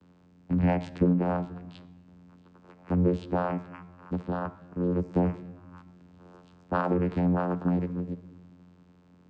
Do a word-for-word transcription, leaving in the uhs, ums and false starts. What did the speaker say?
Next to love, from the start, the flop, through the set, body became well acquainted with it.